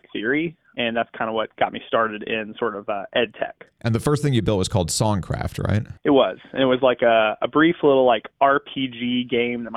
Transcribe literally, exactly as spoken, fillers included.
theory. And that's kind of what got me started in sort of uh, ed tech. And the first thing you built was called Songcraft, right? It was. And it was like a, a brief little like R P G game that